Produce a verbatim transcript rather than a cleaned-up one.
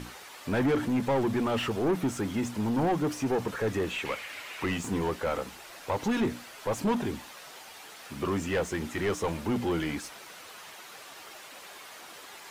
На верхней палубе нашего офиса есть много всего подходящего, пояснила Карен. Поплыли? Посмотрим? Друзья с интересом выплыли из